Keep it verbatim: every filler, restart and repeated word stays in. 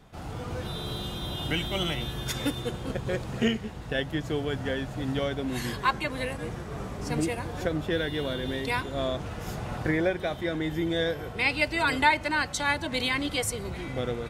बिल्कुल नहीं। Thank you so much guys, enjoy the movie. आप क्या पूछ रहे थे शमशेरा? शमशेरा के बारे में क्या? आ, ट्रेलर काफी अमेजिंग है। मैं कहती हूँ अंडा इतना अच्छा है तो बिरयानी कैसी होगी। बराबर।